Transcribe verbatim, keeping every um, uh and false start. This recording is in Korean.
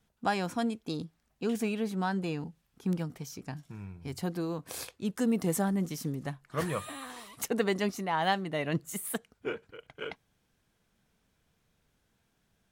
마요 선이띠 여기서 이러시면 안 돼요. 김경태 씨가. 음. 예, 저도 입금이 돼서 하는 짓입니다. 그럼요. 저도 맨정신에 안 합니다. 이런 짓은.